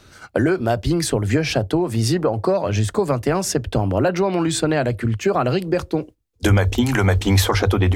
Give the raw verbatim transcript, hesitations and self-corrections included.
Le mapping sur le vieux château, visible encore jusqu'au vingt et un septembre. L'adjoint montluçonnais à la culture, Alric Berton. De mapping, le mapping sur le château des